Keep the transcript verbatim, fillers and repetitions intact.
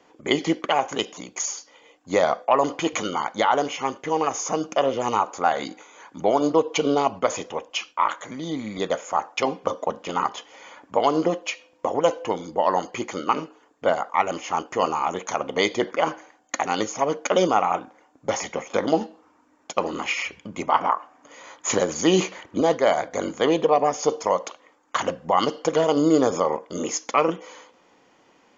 በኢትዮጵያ አትሌቲክስ የኦሎምፒክና የዓለም ሻምፒዮና ሰንጠረዥ አናት ላይ በወንዶችና በሴቶች አክሊል የደፋቸው በቆጅናት በወንዶች በሁለቱም በኦሎምፒክና በዓለም ሻምፒዮና ሪከርድ በኢትዮጵያ ቀነኒሳ በቀለ ይመራል በሴቶች ደግሞ ጥሩነሽ ዲባባ ስለዚህ ነገ ገንዘቤ ዲባባ ስትሮጥ ከልቧ ምትጋር የሚነዘር ሚስጥር